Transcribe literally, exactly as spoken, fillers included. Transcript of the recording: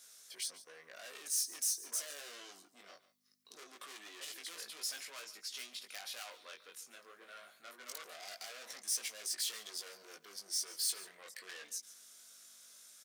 through something. Uh, it's it's it's right. all you know. Liquidity issues. If it goes right? to a centralized exchange to cash out, like that's never gonna never gonna work. Well, I, I don't think the centralized exchanges are in the business of serving North Koreans.